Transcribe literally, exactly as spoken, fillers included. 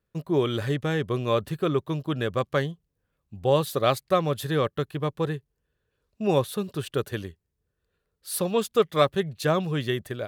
ଙ୍କୁ ଓହ୍ଲାଇବା ଏବଂ ଅଧିକ ଲୋକଙ୍କୁ ନେବା ପାଇଁ ବସ୍ ରାସ୍ତା ମଝିରେ ଅଟକିବା ପରେ ମୁଁ ଅସନ୍ତୁଷ୍ଟ ଥିଲି। ସମସ୍ତ ଟ୍ରାଫିକ୍ ଜାମ୍ ହୋଇଯାଇଥିଲା।